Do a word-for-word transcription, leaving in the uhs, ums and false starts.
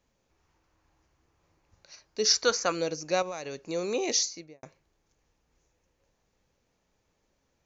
ты что со мной разговаривать не умеешь себя